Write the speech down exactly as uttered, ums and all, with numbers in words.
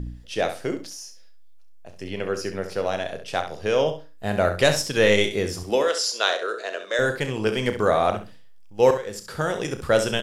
Jeff Hoops at the University of North Carolina at Chapel Hill. And our guest today is Laura Snyder, an American living abroad. Laura is currently the president